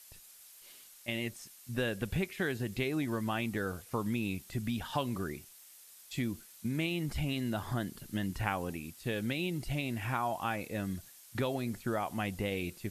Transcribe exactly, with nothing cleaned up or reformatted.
And it's the, the picture is a daily reminder for me to be hungry, to maintain the hunt mentality, to maintain how I am going throughout my day, to